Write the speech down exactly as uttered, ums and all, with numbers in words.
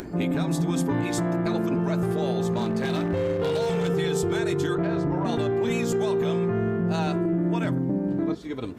He comes to us from East Elephant Breath Falls, Montana, along with his manager, Esmeralda. Please welcome, uh, whatever. Let's give it him.